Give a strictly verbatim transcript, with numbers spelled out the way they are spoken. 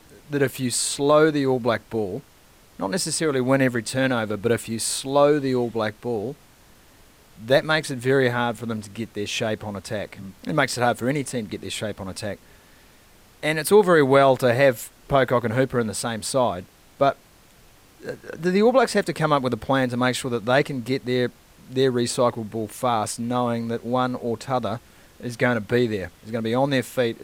that if you slow the All Black ball, not necessarily win every turnover, but if you slow the All Black ball, that makes it very hard for them to get their shape on attack. Mm. It makes it hard for any team to get their shape on attack. And it's all very well to have Pocock and Hooper in the same side, but the All Blacks have to come up with a plan to make sure that they can get their, their recycled ball fast, knowing that one or t'other is going to be there. Is going to be on their feet